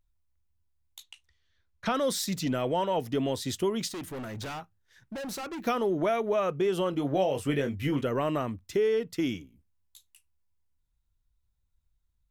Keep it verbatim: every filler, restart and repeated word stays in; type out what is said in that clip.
Kano City na one of the most historic states for Naija. Dem sabi Kano well well based on the walls wey dem build around am tey tey.